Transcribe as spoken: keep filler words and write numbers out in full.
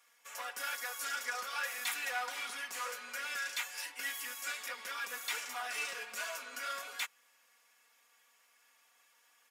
If you think I'm gonna quit my head, no, no.